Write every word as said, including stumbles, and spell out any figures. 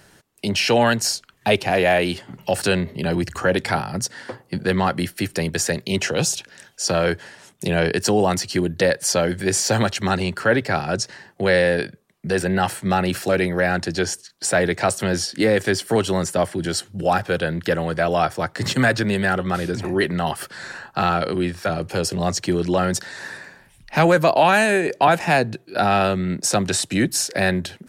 Insurance, aka often, you know, with credit cards, there might be fifteen percent interest. So, you know, it's all unsecured debt. So there's so much money in credit cards where there's enough money floating around to just say to customers, yeah, if there's fraudulent stuff, we'll just wipe it and get on with our life. Like, could you imagine the amount of money that's written off uh, with uh, personal unsecured loans? However, I, I've had um, some disputes, and